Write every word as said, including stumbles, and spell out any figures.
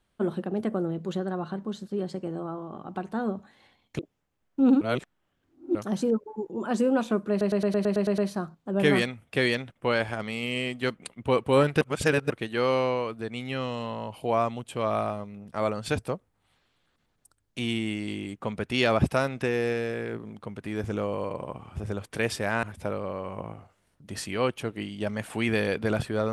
Lógicamente, cuando me puse a trabajar, pues esto ya se quedó apartado. Ujú. Claro. Ha sido, ha sido una sorpresa, la Qué verdad. bien, qué bien. Pues a mí yo puedo, puedo entender puede ser porque yo de niño jugaba mucho a, a baloncesto y competía bastante. Competí desde los, desde los trece años hasta los dieciocho, que ya me fui de, de la ciudad